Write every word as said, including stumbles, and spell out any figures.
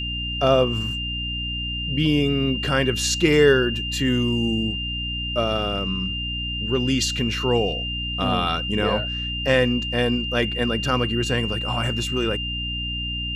of being kind of scared to um, release control, uh, you know, yeah. and and like and like Tom, like you were saying, like, oh, I have this really like